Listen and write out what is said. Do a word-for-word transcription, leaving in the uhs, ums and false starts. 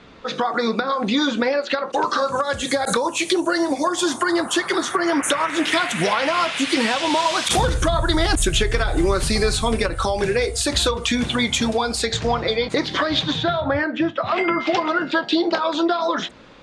This property with mountain views, man. It's got a four-car garage. You got goats. You can bring them horses, bring them chickens, bring them dogs and cats. Why not? You can have them all. It's horse property, man. So check it out. You want to see this home? You got to call me today at six oh two, three two one, six one eight eight. It's priced to sell, man. Just under four hundred fifteen thousand dollars.